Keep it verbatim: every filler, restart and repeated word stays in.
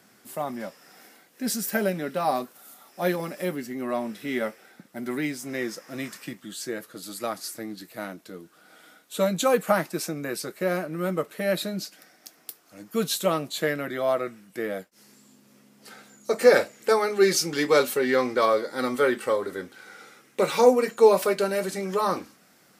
from you. This is telling your dog, I own everything around here, and the reason is I need to keep you safe because there's lots of things you can't do. So enjoy practicing this, okay? And remember, patience and a good strong chain are the order of the day. Okay, that went reasonably well for a young dog, and I'm very proud of him. But how would it go if I'd done everything wrong?